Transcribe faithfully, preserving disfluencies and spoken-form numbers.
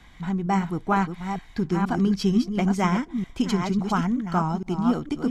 hai mươi ba vừa qua, Thủ tướng Phạm Minh Chính đánh giá thị trường chứng khoán có tín hiệu tích cực